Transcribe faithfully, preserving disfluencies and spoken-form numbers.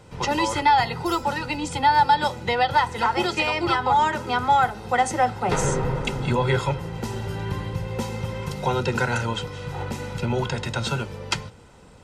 Yo no hice nada, le juro por Dios que no hice nada malo, de verdad, se lo juro, se lo juro. Mi amor, por... mi amor, por hacerlo al juez. ¿Y vos, viejo? ¿Cuándo te encargas de vos? ¿No me gusta que estés tan solo?